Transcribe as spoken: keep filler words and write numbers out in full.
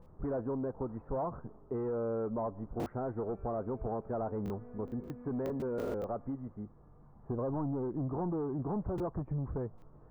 J'ai pris l'avion mercredi soir et euh, mardi prochain, je reprends l'avion pour rentrer à La Réunion. Donc une petite semaine euh, rapide ici. C'est vraiment une, une, grande, une grande faveur que tu nous fais.